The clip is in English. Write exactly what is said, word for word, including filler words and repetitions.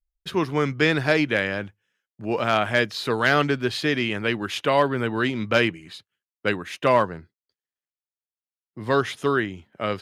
This was when Ben-Hadad uh, had surrounded the city, and they were starving. They were eating babies. They were starving. Verse three of